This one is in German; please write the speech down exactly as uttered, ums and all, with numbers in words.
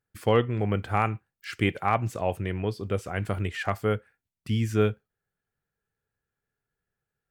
Folgen momentan spät abends aufnehmen muss und das einfach nicht schaffe, diese